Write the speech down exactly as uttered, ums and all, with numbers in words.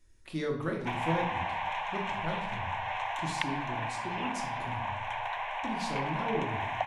Kyo, greatly frightened, looked about him to see whence the words had come, but he saw no one.